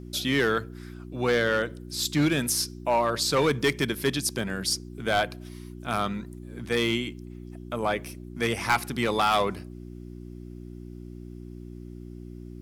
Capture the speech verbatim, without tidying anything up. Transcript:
year where students are so addicted to fidget spinners that um, they like they have to be allowed